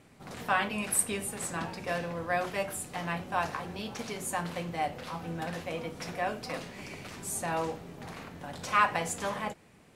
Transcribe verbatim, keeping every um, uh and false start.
Finding excuses not to go to aerobics, and I thought I need to do something that I'll be motivated to go to. So uh, tap, I still had